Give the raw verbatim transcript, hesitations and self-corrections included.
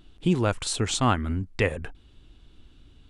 he left Sir Simon dead.